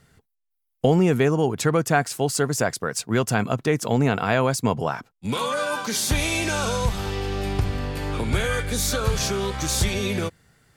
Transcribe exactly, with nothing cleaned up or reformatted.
Only available with TurboTax full service experts. Real-time updates only on iOS mobile app. Moto Casino, American Social Casino.